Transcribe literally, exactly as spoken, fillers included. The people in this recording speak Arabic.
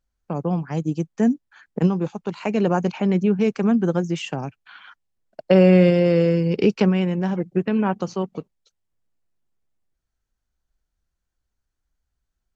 شعرهم عادي جدا، لانه بيحطوا الحاجه اللي بعد الحنه دي، وهي كمان بتغذي الشعر. آه ايه كمان، انها بت- بتمنع التساقط.